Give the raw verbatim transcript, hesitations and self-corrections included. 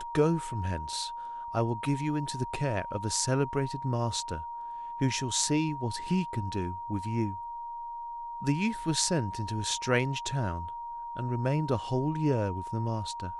go from hence, I will give you into the care of a celebrated master, who shall see what he can do with you." The youth was sent into a strange town, and remained a whole year with the master.